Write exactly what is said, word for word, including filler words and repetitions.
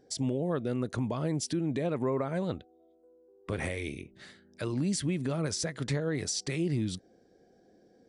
It's more than the combined student debt of Rhode Island. But hey, at least we've got a Secretary of State who's